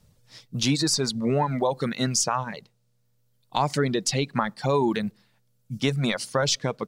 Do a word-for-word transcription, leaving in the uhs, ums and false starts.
Jesus' warm welcome inside, offering to take my coat and give me a fresh cup of